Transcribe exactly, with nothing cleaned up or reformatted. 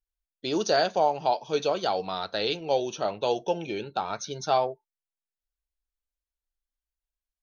表姐放學去咗油麻地奧翔道公園打韆鞦。